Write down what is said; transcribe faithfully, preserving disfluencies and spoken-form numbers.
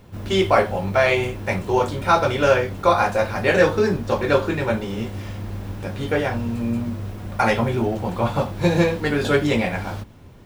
พี่ปล่อยผมไปแต่งตัวกินข้าวตอนนี้เลยก็อาจจะถ่ายได้เร็วขึ้นจบได้เร็วขึ้นในวันนี้แต่พี่ก็ยังอะไรก็ไม่รู้ผมก็ไม่รู้จะช่วยพี่ยังไงนะครับ